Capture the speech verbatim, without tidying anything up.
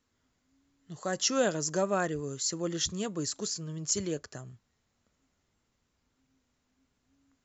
ну хочу я разговариваю всего лишь небо искусственным интеллектом